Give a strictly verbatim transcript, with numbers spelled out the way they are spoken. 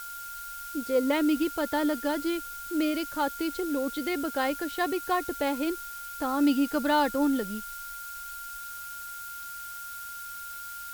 जेल्लै मिगी पता लग्गा जे मेरे खाते च लोड़चदे बकाए कशा बी घट्ट पैहे न तां मिगी घबराट होन लगी।